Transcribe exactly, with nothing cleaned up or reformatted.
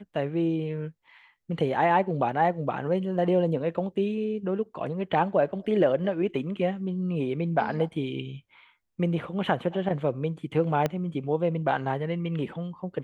tại vì mình thấy ai ai cũng bán ai cũng bán với là đều là những cái công ty, đôi lúc có những cái trang của cái công ty lớn nó uy tín kia, mình nghĩ mình bán Ừ. này thì mình thì không có sản xuất ra sản phẩm, mình chỉ thương mại thì mình chỉ mua về mình bán lại, cho nên mình nghĩ không không cần